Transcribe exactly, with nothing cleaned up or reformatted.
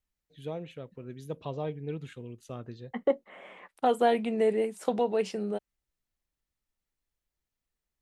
Güzelmiş bak burada. Bizde pazar günleri duş olurdu sadece. Pazar günleri soba başında.